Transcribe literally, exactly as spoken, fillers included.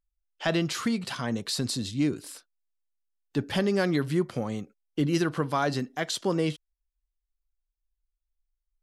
had intrigued Hynek since his youth. Depending on your viewpoint, it either provides an explanation